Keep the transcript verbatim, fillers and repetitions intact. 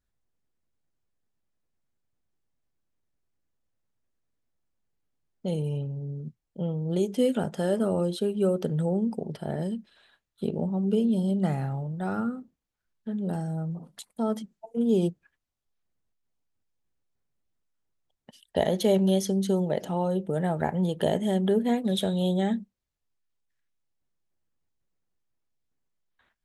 Thì ừ, lý thuyết là thế thôi chứ vô tình huống cụ thể chị cũng không biết như thế nào đó, nên là thôi thì không có gì, kể cho em nghe sương sương vậy thôi, bữa nào rảnh gì kể thêm đứa khác nữa cho nghe nhé.